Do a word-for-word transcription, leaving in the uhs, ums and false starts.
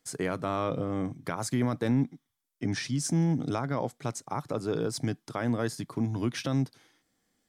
dass er da äh, Gas gegeben hat, denn im Schießen lag er auf Platz acht, also er ist mit dreiunddreißig Sekunden Rückstand